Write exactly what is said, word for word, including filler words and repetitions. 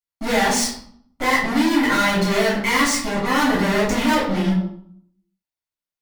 Yes, that mean idea of asking Amador to help me.